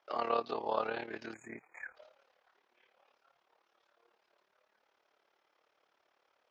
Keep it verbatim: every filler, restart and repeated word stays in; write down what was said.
آن را دوباره بدوزید.